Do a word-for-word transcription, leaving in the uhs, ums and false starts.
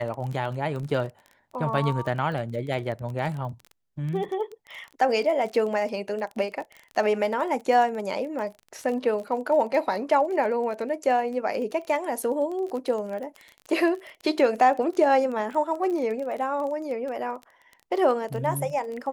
là con trai con gái gì cũng chơi, chứ không phải như người ta nói là giải dây dành con gái không. Ừm. Tao nghĩ đó là trường mày là hiện tượng đặc biệt á, tại vì mày nói là chơi mà nhảy mà sân trường không có một cái khoảng trống nào luôn mà tụi nó chơi như vậy thì chắc chắn là xu hướng của trường rồi đó. Chứ chứ trường tao cũng chơi nhưng mà không không có nhiều như vậy đâu, không có nhiều như vậy đâu. Cái thường là tụi nó sẽ Ừm. dành không